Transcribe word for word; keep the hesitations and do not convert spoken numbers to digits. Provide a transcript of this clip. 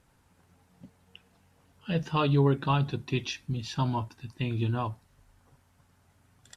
I thought you were going to teach me some of the things you know.